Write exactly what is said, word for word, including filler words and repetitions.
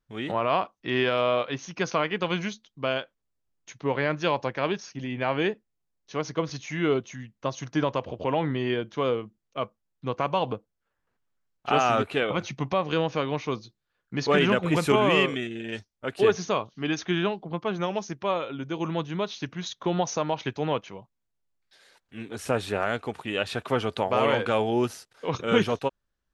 Oui. Voilà. Et, euh, et s'il casse la raquette, en fait, juste, bah, tu peux rien dire en tant qu'arbitre parce qu'il est énervé. Tu vois, c'est comme si tu, euh, tu t'insultais dans ta propre langue, mais, euh, tu vois, euh, à- dans ta barbe. Tu vois, c'est Ah, des... ok, En fait, ouais. tu peux pas vraiment faire grand-chose. Mais ce que les Ouais, il gens a pris comprennent sur lui, pas, euh, mais... Ok. ouais, c'est ça. Mais les- ce que les gens comprennent pas, généralement, c'est pas le déroulement du match, c'est plus comment ça marche les tournois, tu vois. Hmm, Ça, j'ai rien compris. À chaque fois, j'entends Bah Roland ouais. Garros, euh, Oui. j'entends